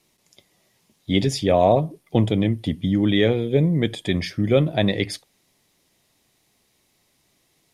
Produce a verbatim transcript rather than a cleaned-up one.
Jedes Jahr unternimmt die Biolehrerin mit den Schülern eine Exkursion